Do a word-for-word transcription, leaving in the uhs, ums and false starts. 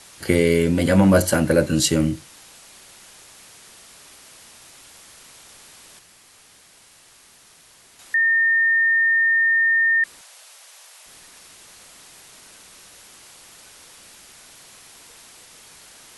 que me llaman bastante la atención.